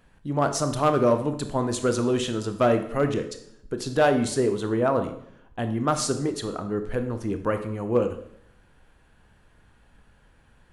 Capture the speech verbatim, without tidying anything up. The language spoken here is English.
You might some time ago have looked upon this resolution as a vague project, but today you see it was a reality, and you must submit to it under a penalty of breaking your word.